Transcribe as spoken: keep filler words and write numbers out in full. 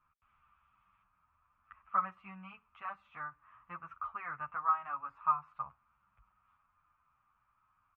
From its unique gesture, it was clear that the rhino was hostile.